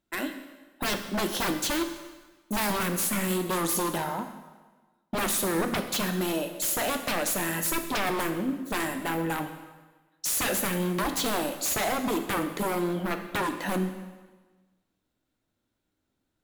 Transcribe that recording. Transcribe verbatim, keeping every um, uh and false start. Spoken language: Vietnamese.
hoặc bị khiển trách vì làm sai điều gì đó. Một số bậc cha mẹ sẽ tỏ ra rất lo lắng và đau lòng, sợ rằng đứa trẻ sẽ bị tổn thương hoặc tủi thân.